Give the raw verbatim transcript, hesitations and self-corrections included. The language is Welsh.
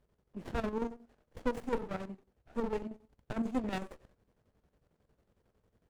i hawl, ffurfiowain, hywyn, anhunedd,